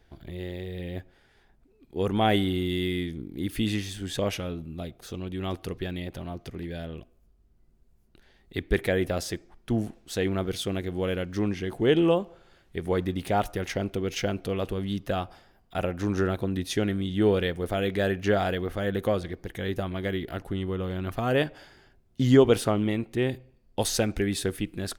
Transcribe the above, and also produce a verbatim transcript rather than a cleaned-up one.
E ormai i fisici sui social like, sono di un altro pianeta, un altro livello. E per carità, se tu sei una persona che vuole raggiungere quello e vuoi dedicarti al cento per cento della tua vita a raggiungere una condizione migliore, vuoi fare gareggiare, vuoi fare le cose che per carità magari alcuni di voi lo vogliono fare, io personalmente ho sempre visto il fitness